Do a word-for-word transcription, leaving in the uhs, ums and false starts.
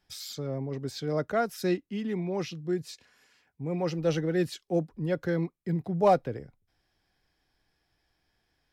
с, может быть, с релокацией, или, может быть, мы можем даже говорить об некоем инкубаторе?